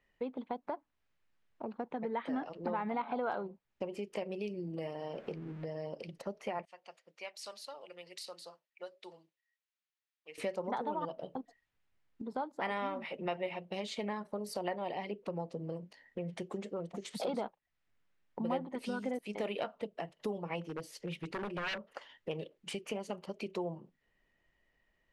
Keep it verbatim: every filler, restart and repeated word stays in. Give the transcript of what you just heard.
بيت الفتة. الفتة باللحمة فتة الله. بعملها حلوة قوي. طب انتي بتعملي ال ال اللي بتحطي على الفتة بتحطيها بصلصة ولا من غير صلصة اللي هو التوم؟ يعني فيها لا طماطم ولا طبعا لأ؟ بصلصة. بصلصة أنا أكيد. بح- ما بحبهاش هنا خالص، ولا أنا ولا أهلي بطماطم بجد. يعني ما بتكونش ما بتكونش ايه بصلصة. ده؟ امال بجد بتاكلوها في كده في ازاي؟ طريقة بتبقى بتوم عادي، بس مش بتوم اللي هو، يعني مش انتي مثلا بتحطي توم